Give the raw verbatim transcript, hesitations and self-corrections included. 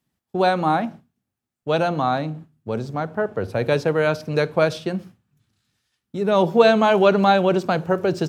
Who am I? What am I? What is my purpose? Are you guys ever asking that question? You know, who am I? What am I? What is my purpose? Is